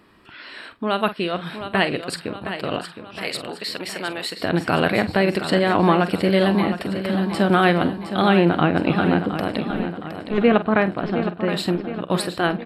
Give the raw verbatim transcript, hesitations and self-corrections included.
Mulla on vakio päivityskin tuolla Facebookissa, missä mä myös sitten aina gallerian päivityksen ja omallakin tililläni. Että se on aivan, aina aivan ihanaa kuin taide. Ja vielä parempaa se on, että jos se ostetaan